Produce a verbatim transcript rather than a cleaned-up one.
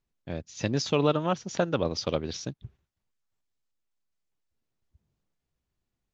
Evet. Senin soruların varsa sen de bana sorabilirsin.